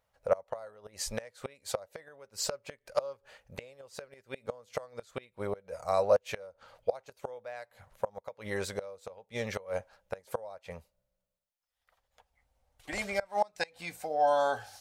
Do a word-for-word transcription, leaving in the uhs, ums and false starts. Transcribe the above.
that I'll probably release next week. So I figured with the subject of Daniel's seventieth week going strong this week, we would uh, let you watch a throwback from a couple years ago. So I hope you enjoy. Thanks for watching. Good evening, everyone. Thank you for